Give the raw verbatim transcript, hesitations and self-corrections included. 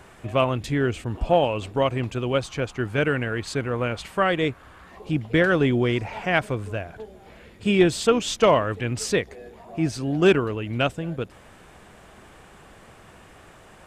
Volunteers from Paws brought him to the Westchester Veterinary Center last Friday. He barely weighed half of that. He is so starved and sick, he's literally nothing but